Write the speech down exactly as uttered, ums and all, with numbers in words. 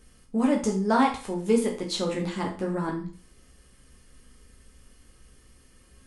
What a delightful visit the children had at the run.